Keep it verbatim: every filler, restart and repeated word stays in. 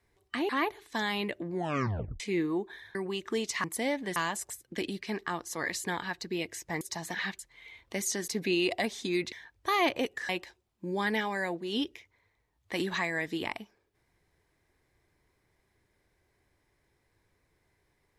I try to find one or two weekly intensive the tasks that you can outsource, not have to be expensive. Doesn't have to, this does to be a huge, but it like one hour a week that you hire a V A.